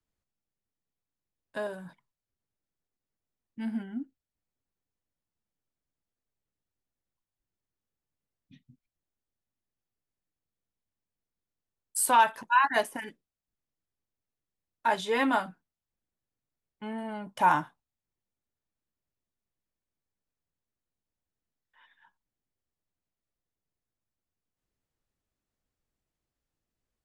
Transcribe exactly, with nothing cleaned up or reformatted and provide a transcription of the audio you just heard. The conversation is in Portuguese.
Ah, uhum. Só a clara, essa- a gema? Hum, tá.